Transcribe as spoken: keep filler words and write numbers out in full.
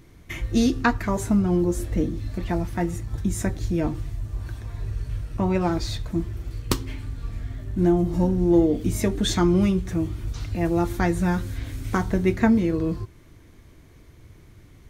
E a calça não gostei, porque ela faz isso aqui, ó. Ó o elástico. Não rolou. E se eu puxar muito, ela faz a pata de camelo.